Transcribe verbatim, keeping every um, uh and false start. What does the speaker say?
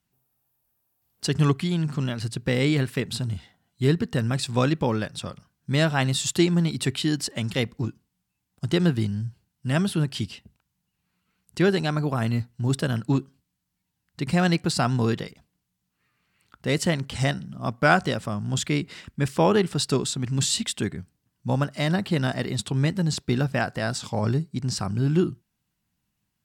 Teknologien kunne altså tilbage i halvfemserne hjælpe Danmarks volleyballlandshold med at regne systemerne i Tyrkiets angreb ud, og dermed vinde, nærmest uden at kigge. Det var dengang, man kunne regne modstanderen ud. Det kan man ikke på samme måde i dag. Dataen kan og bør derfor måske med fordel forstås som et musikstykke, hvor man anerkender, at instrumenterne spiller hver deres rolle i den samlede lyd.